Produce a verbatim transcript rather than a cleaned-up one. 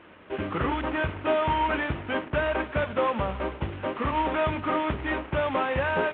Крутятся улицы церковь дома, кругом крутится моя